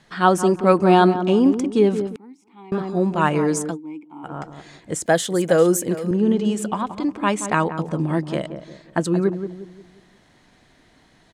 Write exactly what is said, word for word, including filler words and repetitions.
housing program aimed to give first-time home buyers a leg up, especially those in communities often priced out of the market. As we re-